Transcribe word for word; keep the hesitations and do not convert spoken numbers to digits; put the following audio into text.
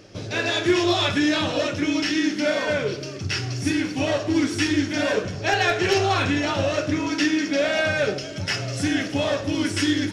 Ela viu love a outro nível, se for possível. Ela viu love a outro nível, se for possível.